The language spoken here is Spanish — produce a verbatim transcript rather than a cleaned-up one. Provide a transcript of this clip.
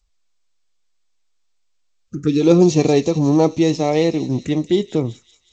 Pues yo lo dejo encerradito como una pieza, a ver, un tiempito.